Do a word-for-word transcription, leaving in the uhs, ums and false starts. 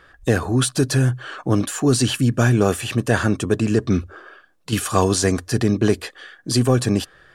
Er hustete und fuhr sich wie beiläufig mit der Hand über die Lippen. Die Frau senkte den Blick. Sie wollte nicht